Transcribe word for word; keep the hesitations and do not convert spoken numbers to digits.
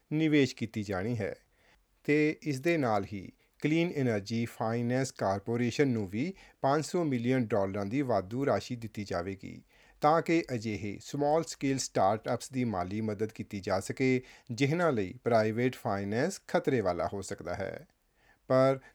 ਨਿਵੇਸ਼ ਕੀਤੀ ਜਾਣੀ ਹੈ ਅਤੇ ਇਸ ਦੇ ਨਾਲ ਹੀ ਕਲੀਨ ਐਨਰਜੀ ਫਾਈਨੈਂਸ ਕਾਰਪੋਰੇਸ਼ਨ ਨੂੰ ਵੀ ਪੰਜ ਸੌ ਮਿਲੀਅਨ ਡਾਲਰਾਂ ਦੀ ਵਾਧੂ ਰਾਸ਼ੀ ਦਿੱਤੀ ਜਾਵੇਗੀ ਤਾਂ ਕਿ ਅਜਿਹੇ ਸਮਾਲ ਸਕੇਲ ਸਟਾਰਟਅਪਸ ਦੀ ਮਾਲੀ ਮਦਦ ਕੀਤੀ ਜਾ ਸਕੇ ਜਿਨ੍ਹਾਂ ਲਈ ਪ੍ਰਾਈਵੇਟ ਫਾਈਨੈਂਸ ਖਤਰੇ ਵਾਲਾ ਹੋ ਸਕਦਾ ਹੈ। ਪਰ